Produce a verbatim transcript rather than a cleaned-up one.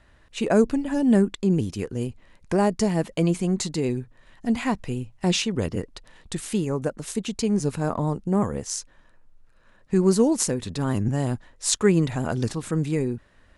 She opened her note immediately, glad to have anything to do, and happy, as she read it, to feel that the fidgetings of her Aunt Norris, who was also to dine there, screened her a little from view.